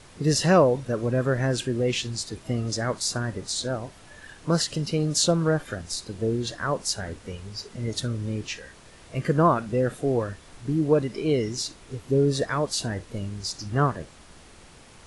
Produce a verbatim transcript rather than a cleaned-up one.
It is held that whatever has relations to things outside itself must contain some reference to those outside things in its own nature, and could not, therefore, be what it is if those outside things did not